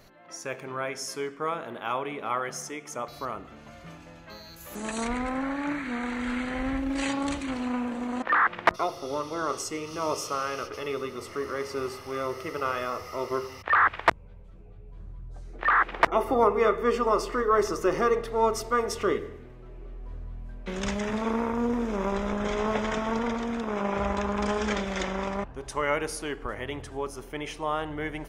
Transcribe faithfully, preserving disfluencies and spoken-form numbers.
Second race Supra and Audi R S six up front. Alpha one, we're on scene. No sign of any illegal street races. We'll keep an eye out. Over. Alpha one, we have visual on street races. They're heading towards Spain Street. The Toyota Supra heading towards the finish line, moving